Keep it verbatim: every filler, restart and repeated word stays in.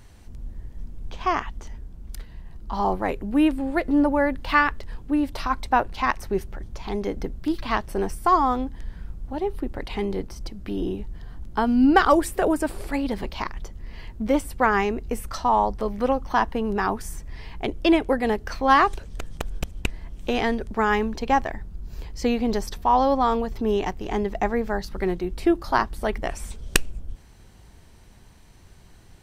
Cat. All right, we've written the word cat. We've talked about cats. We've pretended to be cats in a song. What if we pretended to be a mouse that was afraid of a cat? This rhyme is called The Little Clapping Mouse, and in it we're going to clap and rhyme together. So you can just follow along with me. At the end of every verse, we're going to do two claps like this.